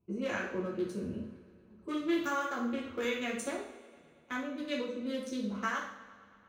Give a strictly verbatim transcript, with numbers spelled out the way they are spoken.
জি, আর কোন কিছু নেই। খুশনি খাওয়া কমপ্লিট হয়ে গেছে। আমি দিকে বসে দিয়েছি ভাত।